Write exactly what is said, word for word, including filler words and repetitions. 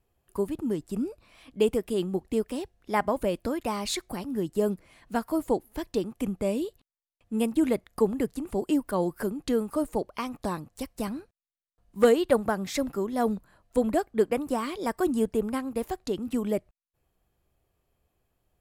covid mười chín để thực hiện mục tiêu kép là bảo vệ tối đa sức khỏe người dân và khôi phục phát triển kinh tế. Ngành du lịch cũng được chính phủ yêu cầu khẩn trương khôi phục an toàn chắc chắn. Với đồng bằng sông Cửu Long, vùng đất được đánh giá là có nhiều tiềm năng để phát triển du lịch.